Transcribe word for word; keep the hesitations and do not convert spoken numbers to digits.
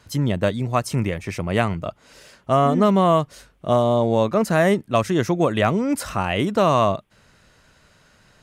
今年的樱花庆典是什么样的。呃，那么呃，我刚才老师也说过，良才的